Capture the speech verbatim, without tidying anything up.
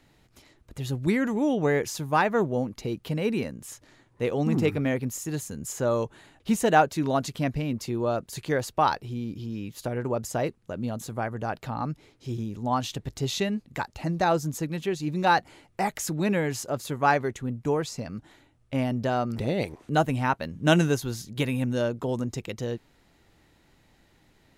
But there's a weird rule where Survivor won't take Canadians. They only hmm. take American citizens. So he set out to launch a campaign to uh, secure a spot. He he started a website, let me on survivor dot com. He launched a petition, got ten thousand signatures, he even got ex-winners of Survivor to endorse him. And um, dang, nothing happened. None of this was getting him the golden ticket to